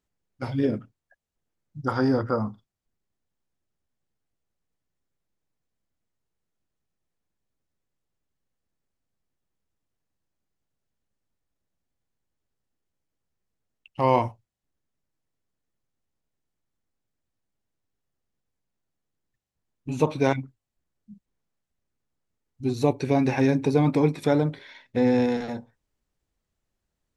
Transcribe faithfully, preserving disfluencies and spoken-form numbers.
ده حقيقة. ده حقيقة فعلا. اه. بالظبط ده. بالظبط فعلا دي حقيقة، انت زي ما انت قلت فعلا. آه،